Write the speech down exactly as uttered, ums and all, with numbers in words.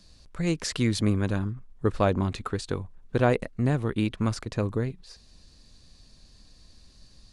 "Pray excuse me, madame," replied Monte Cristo, "but I never eat muscatel grapes."